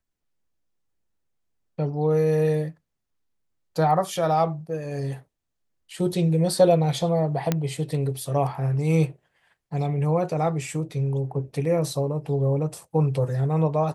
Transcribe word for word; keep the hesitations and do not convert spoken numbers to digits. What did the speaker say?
طب و تعرفش ألعاب آه، شوتينج مثلا؟ عشان أنا بحب الشوتينج بصراحة، يعني إيه، أنا من هواة ألعاب الشوتينج، وكنت ليا صولات وجولات في كونتر، يعني أنا ضاعت